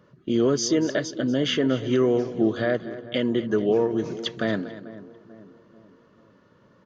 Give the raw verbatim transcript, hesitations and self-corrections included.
He was seen as a national hero who had ended the war with Japan.